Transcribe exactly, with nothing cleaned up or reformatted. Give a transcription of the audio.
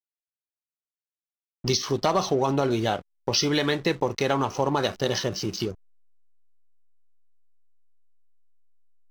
Disfrutaba jugando al billar, posiblemente porque era una forma de hacer ejercicio.